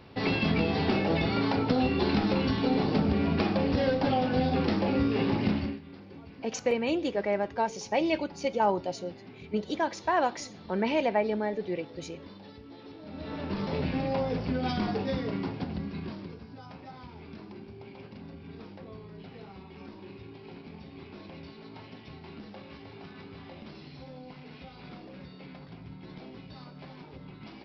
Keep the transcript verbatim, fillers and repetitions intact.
Eksperimendiga käivad kaasas väljakutsed ja autasud ning igaks päevaks on mehele välja mõeldud üritusi.